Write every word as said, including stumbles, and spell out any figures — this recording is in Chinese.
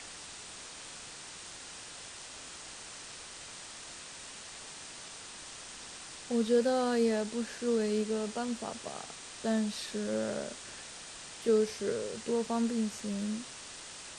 我觉得也不失为一个办法吧，但是就是多方并行。